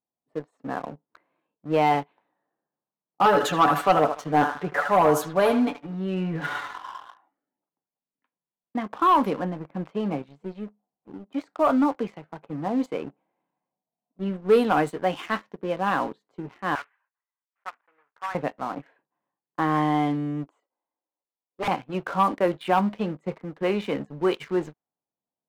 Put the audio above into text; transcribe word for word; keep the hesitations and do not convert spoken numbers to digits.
of smell. Yeah, I ought to write a follow-up to that, because when you... Now, part of it when they become teenagers is you, you just got to not be so fucking nosy. You realise that they have to be allowed to have something in private life. And, yeah, you can't go jumping to conclusions, which was